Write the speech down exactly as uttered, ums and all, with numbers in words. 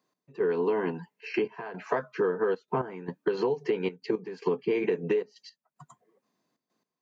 Later learned she had fractured her spine, resulting in two dislocated discs.